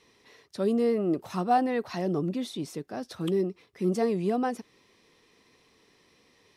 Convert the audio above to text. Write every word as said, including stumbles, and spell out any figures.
저희는 과반을 과연 넘길 수 있을까? 저는 굉장히 위험한 사...